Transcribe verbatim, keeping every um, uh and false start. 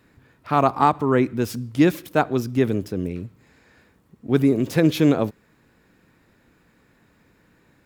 how to operate this gift that was given to me with the intention of